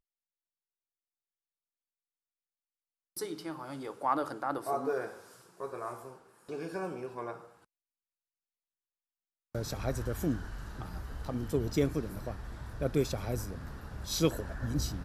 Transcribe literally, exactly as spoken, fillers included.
这一天好像也刮得很大的风。啊，对，刮得南风，你可以看到明火了。呃，小孩子的父母啊，他们作为监护人的话，要对小孩子失火引起